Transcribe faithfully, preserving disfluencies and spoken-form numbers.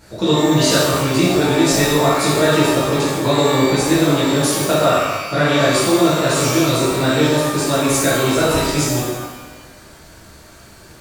Около двух десятков людей провели среду акцию протеста против уголовного преследования крымских татар, ранее арестованных и осужденных за принадлежность к исламистской организации «Хизбут».